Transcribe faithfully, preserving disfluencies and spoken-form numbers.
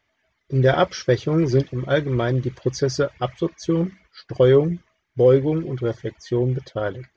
In der Abschwächung sind im Allgemeinen die Prozesse Absorption, Streuung, Beugung und Reflexion beteiligt.